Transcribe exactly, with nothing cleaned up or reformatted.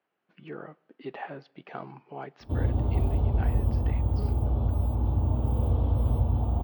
Europe, it has become widespread in the United States.